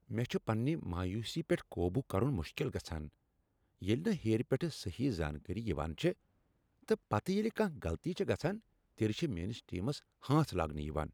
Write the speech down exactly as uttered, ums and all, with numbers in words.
مےٚ چھ پننہ مایوسی پیٹھ قابو کرن مشکل گژھان ییٚلہ نہٕ ہیٚر پیٹھٕ صحیح زانکٲری یوان چھےٚ تہٕ پتہٕ ییٚلہ کانٛہہ غلطی چھےٚ گژھان تیٚلہ چھ میٲنس ٹیمس ہانٛژ لاگنہٕ یوان۔